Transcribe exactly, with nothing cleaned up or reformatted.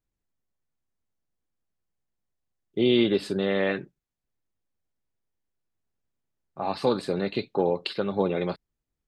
いいですね。あ、そうですよね。結構北の方にあります。